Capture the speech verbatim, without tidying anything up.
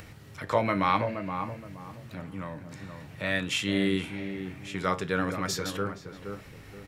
I called my mom. I called my mom. You know, you know, and she she was out to dinner with my sister.